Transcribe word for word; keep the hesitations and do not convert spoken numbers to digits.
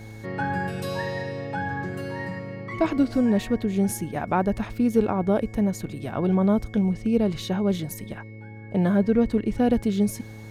تحدث النشوة الجنسية بعد تحفيز الأعضاء التناسلية أو المناطق المثيرة للشهوة الجنسية. إنها ذروة الإثارة الجنسية